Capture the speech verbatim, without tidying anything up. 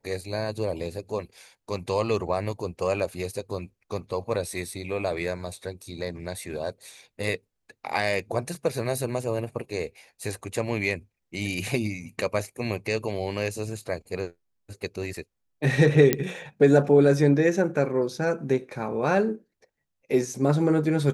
que es la naturaleza con, con todo lo urbano, con toda la fiesta, con, con todo, por así decirlo, la vida más tranquila en una ciudad. Eh, ah, ¿Cuántas personas son más o menos? Porque se escucha muy bien y, y capaz que me quedo como uno de esos extranjeros que tú dices. Pues la población de Santa Rosa de Cabal es más o menos de unos